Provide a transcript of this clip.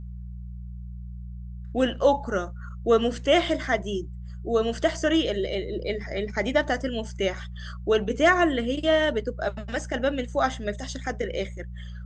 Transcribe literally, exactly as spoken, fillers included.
والأكرة ومفتاح الحديد ومفتاح سوري ال- ال- ال- الحديدة بتاعت المفتاح، والبتاعة اللي هي بتبقى ماسكة الباب من فوق عشان ما يفتحش لحد الآخر،